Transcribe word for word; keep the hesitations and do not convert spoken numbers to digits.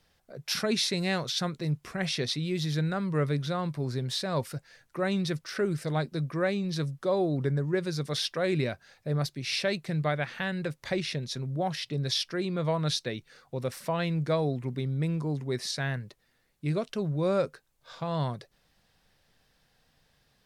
uh, tracing out something precious. He uses a number of examples himself. Grains of truth are like the grains of gold in the rivers of Australia. They must be shaken by the hand of patience and washed in the stream of honesty, or the fine gold will be mingled with sand. You've got to work hard.